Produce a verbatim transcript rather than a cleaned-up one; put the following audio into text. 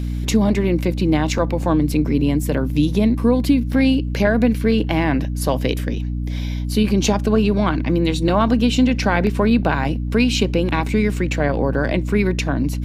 two hundred fifty natural performance ingredients that are vegan, cruelty-free, paraben-free, and sulfate-free. So you can shop the way you want. I mean, there's no obligation to try before you buy, free shipping after your free trial order, and free returns.